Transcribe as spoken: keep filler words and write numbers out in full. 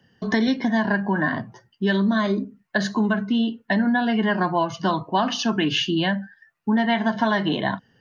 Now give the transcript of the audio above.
El taller quedà arraconat i el mall es convertí en un alegre rebost del qual sobreeixia una verda falaguera.